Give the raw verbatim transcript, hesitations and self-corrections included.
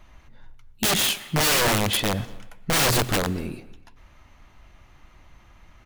I śmiałem się najzupełniej.